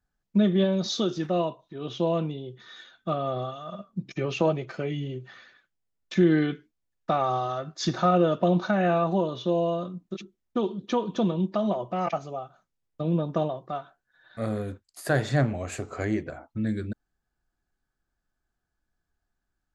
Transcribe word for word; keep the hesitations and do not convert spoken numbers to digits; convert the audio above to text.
那边涉及到，比如说你，呃，比如说你可以去打其他的帮派啊，或者说就就就能当老大是吧？能不能当老大？呃，在线模式可以的，那个